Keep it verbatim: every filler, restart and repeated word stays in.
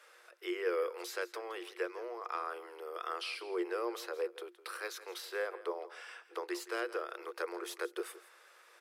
Et euh, on s'attend évidemment à une, un show énorme. Ça va être treize concerts dans, dans des stades, notamment le stade de